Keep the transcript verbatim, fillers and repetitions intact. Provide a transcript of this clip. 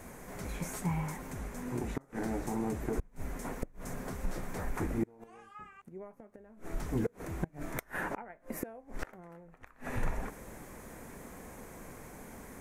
It's just sad. I'm sorry, I don't like it. You, you want something else? Yeah. Okay. Alright, so, um...